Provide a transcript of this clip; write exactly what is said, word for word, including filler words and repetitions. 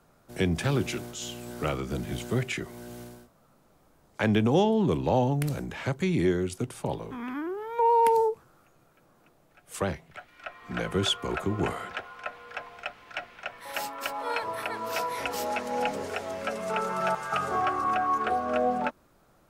intelligence rather than his virtue. And in all the long and happy years that followed, Frank never spoke a word.